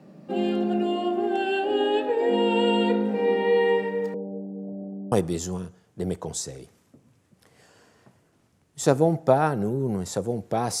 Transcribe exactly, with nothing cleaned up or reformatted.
ait besoin de mes conseils. Nous ne savons pas, nous, nous ne savons pas